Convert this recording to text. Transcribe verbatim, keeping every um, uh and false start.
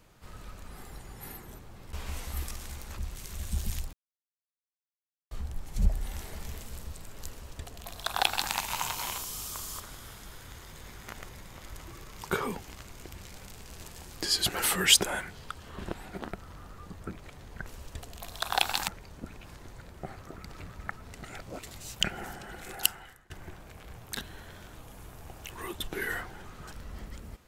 Cool. This is my first time. Root beer.